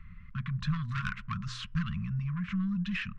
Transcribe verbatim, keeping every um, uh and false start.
I can tell that by the spelling in the original edition.